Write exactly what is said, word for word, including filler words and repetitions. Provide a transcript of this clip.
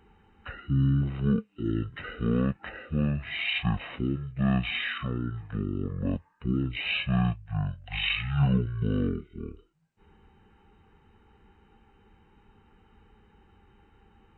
trouve entre autres ses fondations dans la pensée de Xiomara.